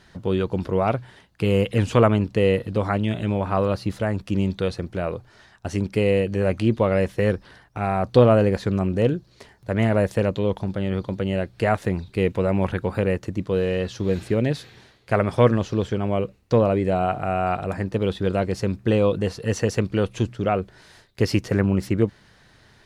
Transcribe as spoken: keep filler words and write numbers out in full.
He podido comprobar que en solamente dos años hemos bajado la cifra en quinientos desempleados. Así que desde aquí pues agradecer a toda la delegación de Andel, también agradecer a todos los compañeros y compañeras que hacen que podamos recoger este tipo de subvenciones, que a lo mejor no solucionamos toda la vida a, a la gente, pero sí es verdad que ese empleo, ese desempleo estructural que existe en el municipio.